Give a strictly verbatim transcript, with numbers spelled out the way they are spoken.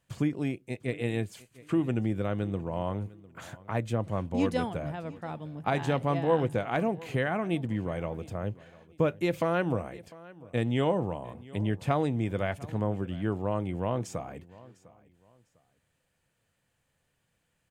completely, and it's proven to me that I'm in the wrong. I jump on board with that. You don't have a problem with that. I jump on yeah. board with that. I don't care. I don't need to be right all the time. But if I'm right and you're wrong, and you're telling me that I have to come over to your wrong, you wrong side,